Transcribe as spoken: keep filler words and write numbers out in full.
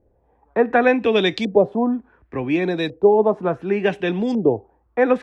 El talento del equipo azul proviene de todas las ligas del mundo, en los